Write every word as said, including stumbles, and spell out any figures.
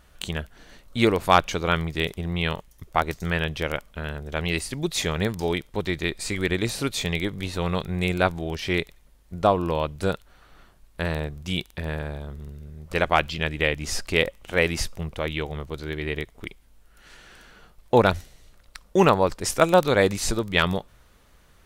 Io lo faccio tramite il mio packet manager eh, della mia distribuzione, e voi potete seguire le istruzioni che vi sono nella voce download eh, di, eh, della pagina di Redis, che è redis punto i o, come potete vedere qui. Ora, una volta installato Redis, dobbiamo